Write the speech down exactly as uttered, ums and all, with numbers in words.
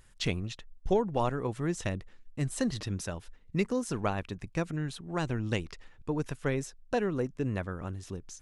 changed, poured water over his head, and scented himself, Nicholas arrived at the governor's rather late, but with the phrase "better late than never" on his lips.